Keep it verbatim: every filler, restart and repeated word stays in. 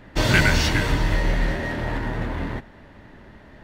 Finish him.